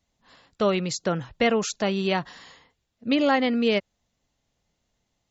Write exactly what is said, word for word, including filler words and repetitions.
Toimiston perustajia, millainen mies